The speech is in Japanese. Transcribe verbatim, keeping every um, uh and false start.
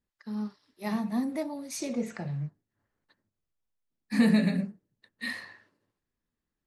か、いや、なんでも美味しいですからね。